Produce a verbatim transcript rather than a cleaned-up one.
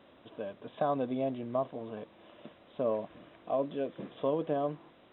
that the sound of the engine muffles it. So I'll just slow it down